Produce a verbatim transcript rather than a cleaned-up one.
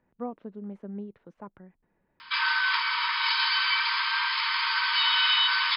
brought little miss some meat for supper.